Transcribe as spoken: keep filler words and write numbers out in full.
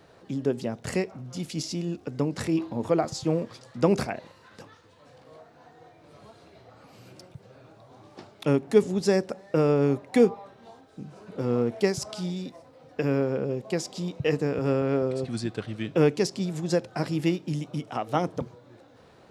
il devient très difficile d'entrer en relation d'entraide. Euh, que vous êtes... Euh, que... Euh, qu'est-ce qui... Euh, qu'est-ce qui est... Euh, qu'est-ce qui vous est arrivé euh, Qu'est-ce qui vous est arrivé il y a vingt ans?